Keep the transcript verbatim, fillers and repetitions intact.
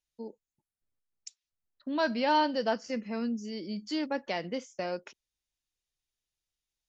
어, 정말 미안한데 나 지금 배운 지 일주일밖에 안 됐어요.